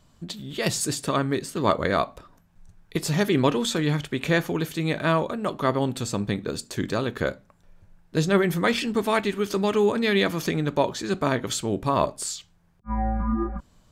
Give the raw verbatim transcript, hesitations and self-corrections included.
Yes, this time it's the right way up. It's a heavy model, so you have to be careful lifting it out and not grab onto something that's too delicate. There's no information provided with the model, and the only other thing in the box is a bag of small parts.